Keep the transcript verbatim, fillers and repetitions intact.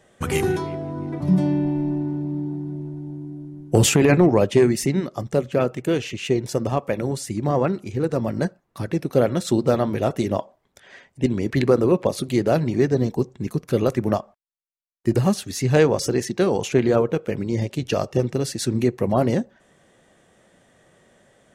ඕස්ට්‍රේලියානු රජය විසින් අන්තර්ජාතික ශිෂ්‍යයින් සඳහා පැනවූ සීමාවන් ඉහළ දමන්න කටයුතු කරන්න සූදානම් වෙලා තියෙනවා. ඉතින් මේ පිළිබඳව පසුගියදා නිවේදනයකුත් නිකුත් කරලා තිබුණා. දෙදහස් විසිහය වසරේ සිට ඕස්ට්‍රේලියාවට පැමිණිය හැකි ජාත්‍යන්තර සිසුන්ගේ ප්‍රමාණය